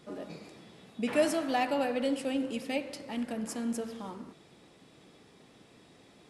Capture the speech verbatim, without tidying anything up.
because of lack of evidence showing effect and concerns of harm.